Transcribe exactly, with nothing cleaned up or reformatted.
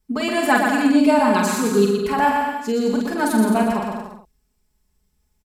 बै रोजाबगिरिनि गाराङा सुर गैथारा, जोबोद खोनासंनो बाथाव।